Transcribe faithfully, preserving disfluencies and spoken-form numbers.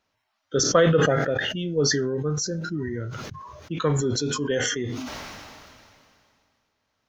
Despite the fact that he was a Roman centurion, he converted to their faith.